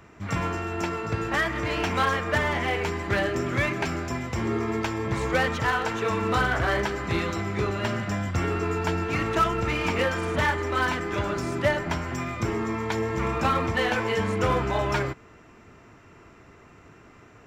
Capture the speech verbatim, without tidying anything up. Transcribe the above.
Hand me my bag, Frederick. Stretch out your mind, feel good. Utopia is at my doorstep. Come, there is no more.